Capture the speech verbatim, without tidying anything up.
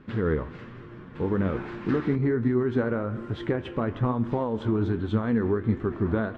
Material. Over and out. We're looking here, viewers, at a, a sketch by Tom Falls, who is a designer working for Crevette.